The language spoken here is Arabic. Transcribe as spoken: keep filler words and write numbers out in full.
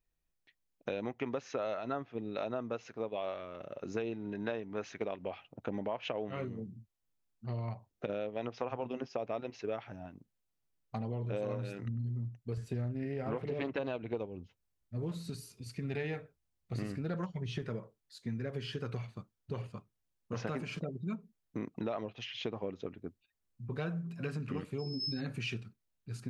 آه، ممكن بس انام في ال- انام بس كده بع- زي النايم بس كده على البحر، لكن ما بعرفش اعوم. ايوه. اه. آه، فانا بصراحه برضو نفسي اتعلم سباحه يعني. انا برضه بصراحه آه، مستني، بس يعني ايه، عارف رحت اللي فين هو. تاني قبل كده برضو؟ ابص اس- اسكندريه. بس امم. اسكندريه بروحها في الشتاء بقى، اسكندريه في الشتاء تحفه تحفه. بس رحتها في اكيد. الشتاء قبل كده. مم، لا ما رحتش الشتاء خالص قبل كده. بجد لازم تروح مم. في يوم من الايام في الشتاء.